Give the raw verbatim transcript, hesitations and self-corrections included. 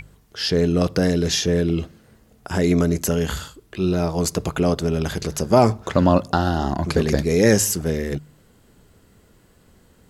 השאלות האלה של האם אני צריך לארוז את הפקלאות וללכת לצבא. כלומר, אה, אוקיי. ולהתגייס ו...